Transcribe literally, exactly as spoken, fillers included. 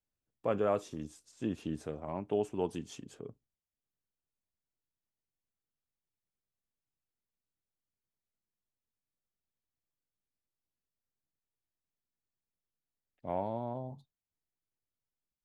不然就要骑自己骑车，好像多数都自己骑车。哦，